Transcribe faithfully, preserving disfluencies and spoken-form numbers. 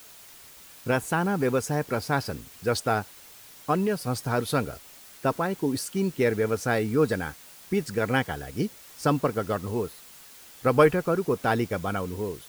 र साना व्यवसाय प्रशासन जस्ता अन्य संस्थाहरूसँग तपाईको स्किन केयर व्यवसाय योजना पिच गर्नका लागि सम्पर्क गर्नुहोस् र बैठकहरूको तालिका बनाउनुहोस्।